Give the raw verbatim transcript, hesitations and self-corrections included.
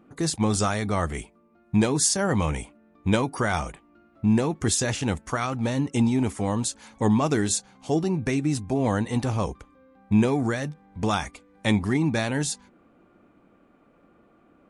Marcus Mosiah Garvey. No ceremony, no crowd, no procession of proud men in uniforms or mothers holding babies born into hope. No red, black, and green banners